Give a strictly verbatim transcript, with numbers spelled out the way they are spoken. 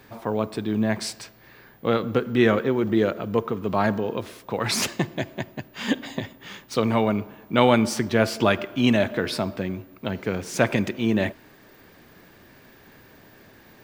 for what to do next. Well, but be a, it would be a, a book of the Bible, of course. So no one, no one suggests like Enoch or something, like a second Enoch.